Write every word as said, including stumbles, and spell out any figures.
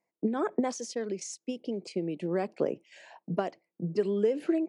not necessarily speaking to me directly, but delivering